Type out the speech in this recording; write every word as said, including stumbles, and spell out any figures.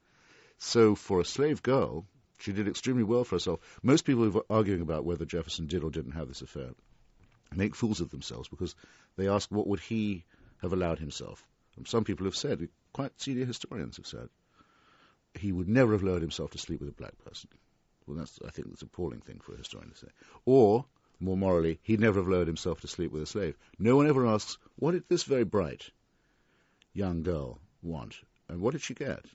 So for a slave girl, she did extremely well for herself. Most people who are arguing about whether Jefferson did or didn't have this affair make fools of themselves because they ask what would he have allowed himself. And some people have said, quite senior historians have said, he would never have lowered himself to sleep with a black person. Well, that's, I think that's an appalling thing for a historian to say. Or, more morally, he'd never have lowered himself to sleep with a slave. No one ever asks, what did this very bright young girl want? And what did she get?